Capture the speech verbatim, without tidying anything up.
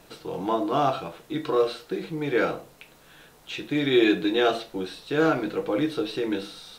монахов и простых мирян. Четыре дня спустя митрополит со всеми